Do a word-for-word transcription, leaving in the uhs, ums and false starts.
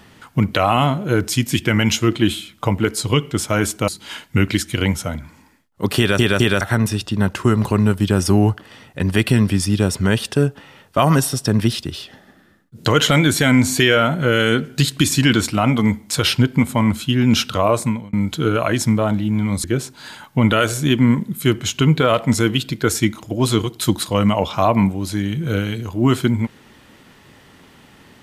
Und da äh, zieht sich der Mensch wirklich komplett zurück. Das heißt, das möglichst gering sein. Okay, das, okay, da kann sich die Natur im Grunde wieder so entwickeln, wie sie das möchte. Warum ist das denn wichtig? Deutschland ist ja ein sehr äh, dicht besiedeltes Land und zerschnitten von vielen Straßen und äh, Eisenbahnlinien und so. Und da ist es eben für bestimmte Arten sehr wichtig, dass sie große Rückzugsräume auch haben, wo sie äh, Ruhe finden.